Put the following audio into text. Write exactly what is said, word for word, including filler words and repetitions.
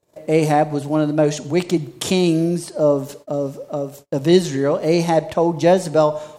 Ahab was one of the most wicked kings of, of, of, of Israel. Ahab told Jezebel